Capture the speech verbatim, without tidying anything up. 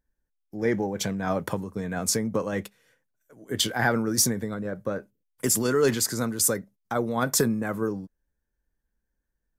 label, which I'm now publicly announcing, but like, which I haven't released anything on yet, but it's literally just because I'm just like, I want to never